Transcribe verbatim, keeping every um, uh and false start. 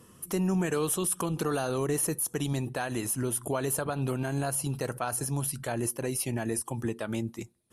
Existen numerosos controladores experimentales, los cuales abandonan las interfaces musicales tradicionales completamente.